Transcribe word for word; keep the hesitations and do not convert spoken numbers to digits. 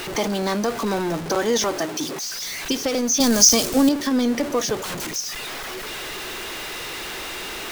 terminando como motores rotativos, diferenciándose únicamente por su composición.